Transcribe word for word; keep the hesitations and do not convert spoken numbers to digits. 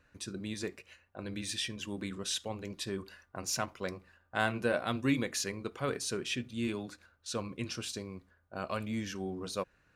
to the music, and the musicians will be responding to and sampling and uh, and remixing the poets. So it should yield some interesting, uh, unusual results.